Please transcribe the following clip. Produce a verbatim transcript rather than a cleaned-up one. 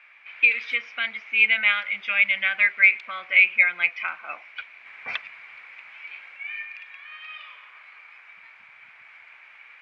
It was just fun to see them out enjoying another great fall day here in Lake Tahoe.